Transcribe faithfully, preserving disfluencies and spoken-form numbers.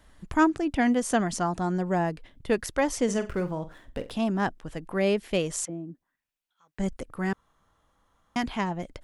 promptly turned a somersault on the rug to express his approval, but came up with a grave face, saying, "I'll bet that Grandma can't have it.